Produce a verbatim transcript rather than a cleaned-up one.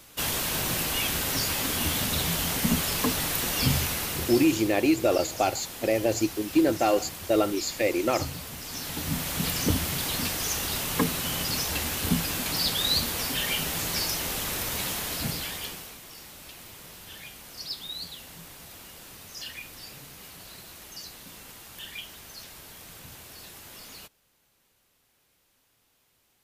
Originaris de les parts fredes i continentals de l'hemisferi nord.